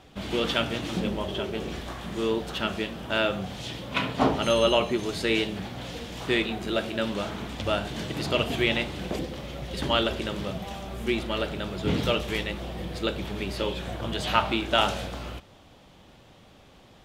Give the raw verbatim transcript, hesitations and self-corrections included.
World champion, world champion, world champion. Um, I know a lot of people are saying thirteen's a lucky number, but if it's got a three in it, it's my lucky number. Three is my lucky number, so if it's got a three in it, it's lucky for me. So I'm just happy that